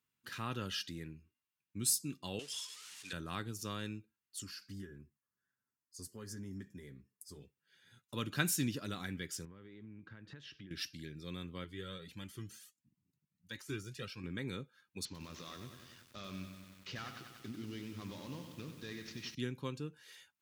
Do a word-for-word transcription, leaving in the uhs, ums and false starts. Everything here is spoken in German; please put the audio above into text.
Kader stehen, müssten auch in der Lage sein, zu spielen. Sonst brauche ich sie nicht mitnehmen. So. Aber du kannst sie nicht alle einwechseln, weil wir eben kein Testspiel spielen, sondern weil wir, ich meine, fünf Wechsel sind ja schon eine Menge, muss man mal sagen. Ähm, Kerk im Übrigen haben wir auch noch, ne, der jetzt nicht spielen konnte.